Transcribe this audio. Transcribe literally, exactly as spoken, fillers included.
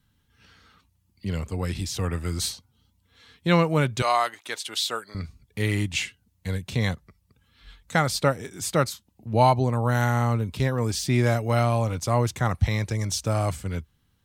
you know, the way he sort of is, you know, when, when a dog gets to a certain age and it can't kind of start, it starts wobbling around and can't really see that well. And it's always kind of panting and stuff. And it,